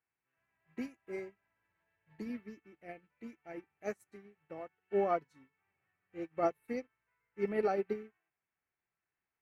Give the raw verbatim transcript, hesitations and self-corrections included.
D A D V E N T I S T dot O R G। एक बार फिर email ID